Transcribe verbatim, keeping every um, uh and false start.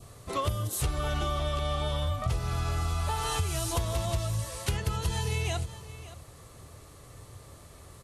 Consuelo.